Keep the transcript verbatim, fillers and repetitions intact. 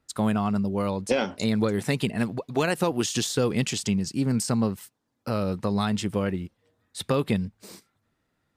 going on in the world yeah. and what you're thinking. And what I thought was just so interesting is even some of uh, the lines you've already spoken,